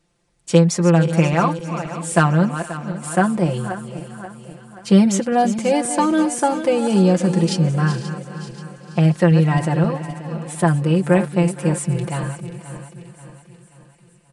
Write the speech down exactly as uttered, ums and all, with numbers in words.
제임스 블런트예요. Sun on Sunday. 제임스 블런트의 Sun on Sunday에 이어서 들으신 음악 앤서니 라자로 Sunday Breakfast였습니다.